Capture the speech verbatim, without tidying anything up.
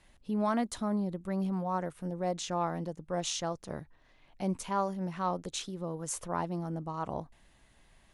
He wanted Tonya to bring him water from the red jar into the brush shelter and tell him how the Chivo was thriving on the bottle.